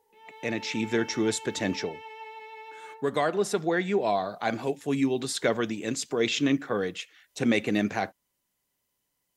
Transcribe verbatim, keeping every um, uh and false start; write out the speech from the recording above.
and achieve their truest potential. Regardless of where you are, I'm hopeful you will discover the inspiration and courage to make an impact.